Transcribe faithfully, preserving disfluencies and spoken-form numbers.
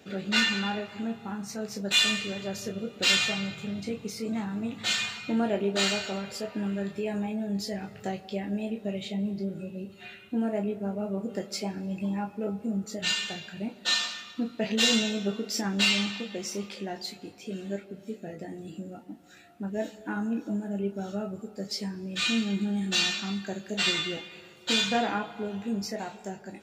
वहीं हमारे में पाँच साल से बच्चों की वजह से बहुत परेशानी थी। मुझे किसी ने हामिद उमर अली बाबा का व्हाट्सएप नंबर दिया। मैंने उनसे रब्ता किया, मेरी परेशानी दूर हो गई। उमर अली बाबा बहुत अच्छे हामिद हैं, आप लोग भी उनसे रब्ता करें। पहले मैंने बहुत से आमिलों को पैसे खिला चुकी थी मगर कुछ भी फ़ायदा नहीं हुआ। मगर आमिल उमर अली बाबा बहुत अच्छे आमिल हैं, उन्होंने हमारा काम कर कर दे दिया। तो एक बार आप लोग भी उनसे रब्ता करें।